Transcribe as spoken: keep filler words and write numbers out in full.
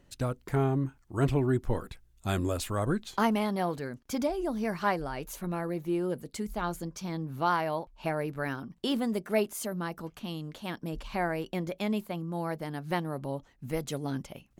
dot com Rental Report. I'm Les Roberts. I'm Ann Elder. Today you'll hear highlights from our review of the two thousand ten Vile Harry Brown. Even the great Sir Michael Caine can't make Harry into anything more than a venerable vigilante.